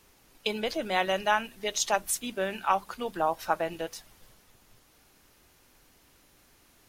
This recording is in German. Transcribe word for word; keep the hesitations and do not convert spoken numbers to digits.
In Mittelmeerländern wird statt Zwiebeln auch Knoblauch verwendet.